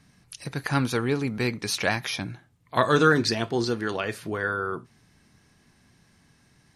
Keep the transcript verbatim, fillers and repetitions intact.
It becomes a really big distraction. Are, are there examples of your life where